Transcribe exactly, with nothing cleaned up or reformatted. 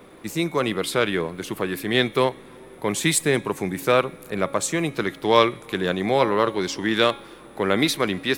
veinticinco aniversario de su fallecimiento consiste en profundizar en la pasión intelectual que le animó a lo largo de su vida con la misma limpieza